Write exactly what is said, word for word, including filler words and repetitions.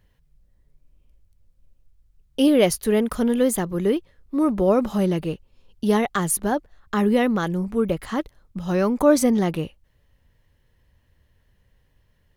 এই ৰেষ্টুৰেণ্টখনলৈ যাবলৈ মোৰ বৰ ভয় লাগে। ইয়াৰ আচবাব আৰু ইয়াৰ মানুহবোৰ দেখাত ভয়ংকৰ যেন লাগে।